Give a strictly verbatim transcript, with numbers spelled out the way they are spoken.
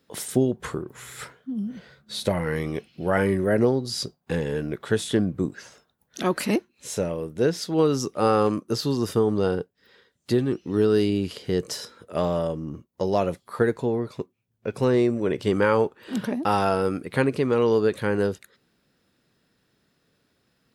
Foolproof, mm-hmm. starring Ryan Reynolds and Christian Booth. Okay. So this was um this was a film that didn't really hit um a lot of critical rec- acclaim when it came out. Okay. Um, it kind of came out a little bit kind of